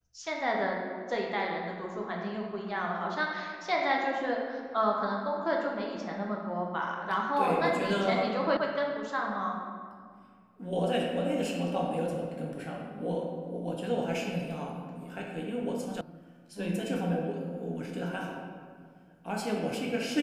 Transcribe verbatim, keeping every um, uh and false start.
现在的这一代人的读书环境又不一样了，好像现在就是，呃，可能功课就没以前那么多吧。然后对，我那你以前你觉得就会会跟不上吗？我在国内的时候倒没有怎么跟不上，我我我觉得我还适应的挺好的，还可以，因为我从小，所以在这方面我我我是觉得还好，而且我是一个适